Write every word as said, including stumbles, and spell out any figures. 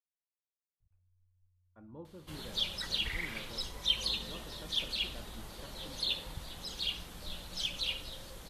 En moltes novel·les semiranyosos, el joc està practicat amb cap complet.